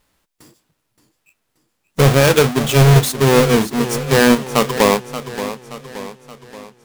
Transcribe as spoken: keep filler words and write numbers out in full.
The head of the junior school is Miss Karen Tuckwell.